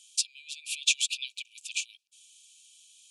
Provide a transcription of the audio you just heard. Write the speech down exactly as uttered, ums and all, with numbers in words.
Some using features connected with the trip.